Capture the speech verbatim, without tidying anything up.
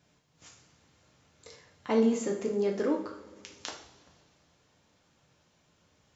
алиса ты мне друг